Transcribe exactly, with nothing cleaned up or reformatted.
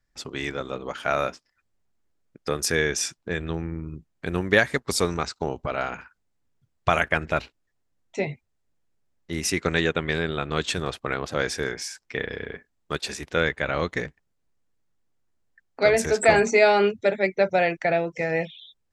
subidas, las bajadas. Entonces, en un, en un viaje, pues son más como para, para cantar. Sí. Y sí, con ella también en la noche nos ponemos a veces que nochecita de karaoke. ¿Cuál es tu Entonces, con, canción perfecta para el karaoke? A ver.